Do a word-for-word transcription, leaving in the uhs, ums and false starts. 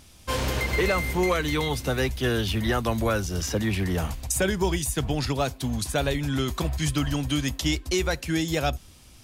Et l'info à Lyon, c'est avec Julien d'Amboise. Salut Julien. Salut Boris, bonjour à tous. À la une, le campus de Lyon deux des Quais évacué hier après.